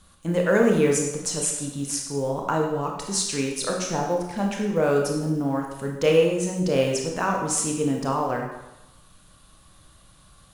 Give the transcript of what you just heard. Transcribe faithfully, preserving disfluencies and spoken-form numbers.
In the early years at the Tuskegee School, I walked the streets or traveled country roads in the north for days and days without receiving a dollar.